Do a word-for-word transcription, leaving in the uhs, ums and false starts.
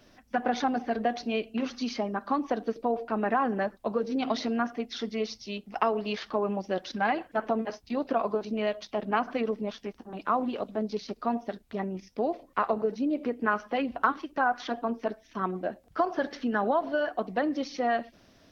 Zapraszamy serdecznie już dzisiaj na koncert zespołów kameralnych o godzinie osiemnastej trzydzieści w auli Szkoły Muzycznej. Natomiast jutro o godzinie czternastej również w tej samej auli odbędzie się koncert pianistów, a o godzinie piętnastej w amfiteatrze koncert samby. Koncert finałowy odbędzie się